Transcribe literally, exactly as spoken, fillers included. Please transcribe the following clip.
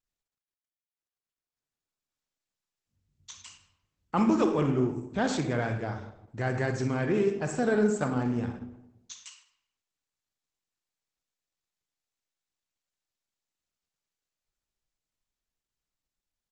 An buga ƙwallo ta shiga raga, ga gajimare a sararin samaniya.